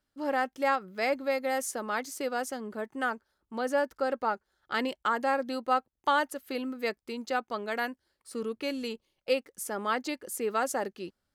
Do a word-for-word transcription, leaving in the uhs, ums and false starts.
देशभरांतल्या वेगवेगळ्या समाजसेवा संघटणांक मजत करपाक आनी आदार दिवपाक पांच फिल्म व्यक्तींच्या पंगडान सुरू केल्ली एक समाजीक सेवा सारकी.